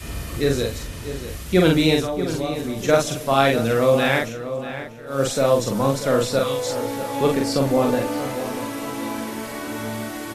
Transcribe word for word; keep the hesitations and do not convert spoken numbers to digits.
is it? Human beings always want to be justified in their own act, ourselves amongst ourselves. Look at someone that